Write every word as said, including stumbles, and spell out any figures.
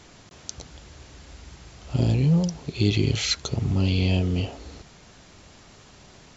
орел и решка майами